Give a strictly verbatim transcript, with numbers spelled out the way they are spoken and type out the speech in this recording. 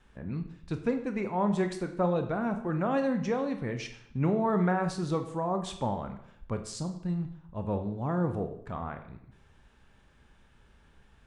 And to think that the objects that fell at Bath were neither jellyfish nor masses of frog spawn, but something of a larval kind.